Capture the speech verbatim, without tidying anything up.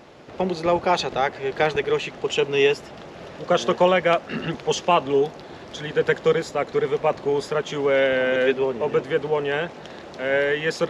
Pomóc dla Łukasza, tak? Każdy grosik potrzebny jest. Łukasz to kolega po szpadlu, czyli detektorysta, który w wypadku stracił obydwie dłonie. Obydwie dłonie. Jest